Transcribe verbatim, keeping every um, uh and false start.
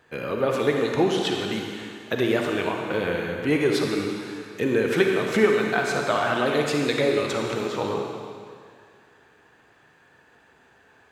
og i hvert fald ikke nogen positiv værdi af det, jeg fornemmer. Øh, virkede som en, en øh, flink nok fyr, men altså, der var heller ikke rigtig en, der gav noget til omklædningsrummet.